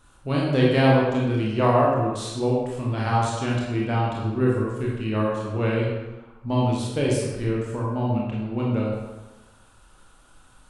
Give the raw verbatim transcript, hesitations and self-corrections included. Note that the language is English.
When they galloped into the yard, which sloped from the house gently down to the river fifty yards away, Mona's face appeared for a moment in the window.